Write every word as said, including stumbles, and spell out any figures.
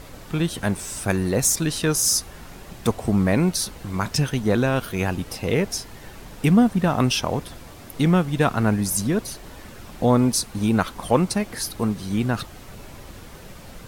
ein verlässliches Dokument materieller Realität immer wieder anschaut, immer wieder analysiert und je nach Kontext und je nach